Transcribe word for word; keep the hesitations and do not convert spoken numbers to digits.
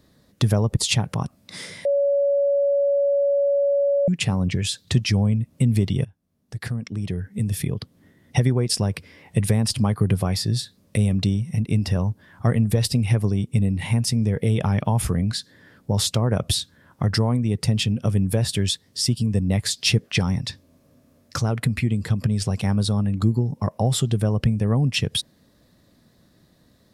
develop its chatbot. New challengers to join NVIDIA, the current leader in the field. Heavyweights like Advanced Micro Devices, A M D, and Intel are investing heavily in enhancing their A I offerings, while startups are drawing the attention of investors seeking the next chip giant. Cloud computing companies like Amazon and Google are also developing their own chips.